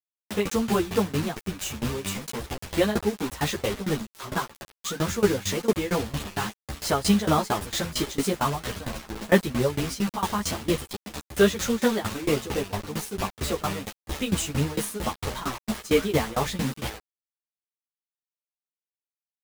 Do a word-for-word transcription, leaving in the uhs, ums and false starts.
被中国移动领养并取名为全球通。原来虎虎才是北东的隐藏大佬，只能说惹谁都别惹我们虎大爷。小青这老小子生气，直接把网给断了。而顶流明星花花小叶子姐则是出生两个月就被广东司宝不锈钢认养，并取名为司宝不怕，姐弟俩摇身一变。